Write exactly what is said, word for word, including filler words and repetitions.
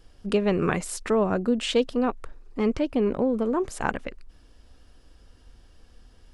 given my straw a good shaking up, and taken all the lumps out of it.